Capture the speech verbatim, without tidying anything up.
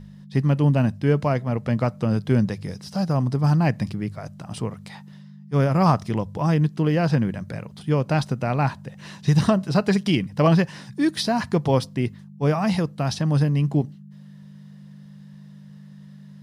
Sitten mä tuun tänne työpaikalle, mä rupean katsomaan näitä työntekijöitä. Se taitaa olla muuten vähän näidenkin vika, että on surkea. Joo, ja rahatkin loppu. Ai, nyt tuli jäsenyyden peruutus. Joo, tästä tää lähtee. Sitten on, saatte se kiinni. Tavallaan se yksi sähköposti voi aiheuttaa semmoisen niin kuin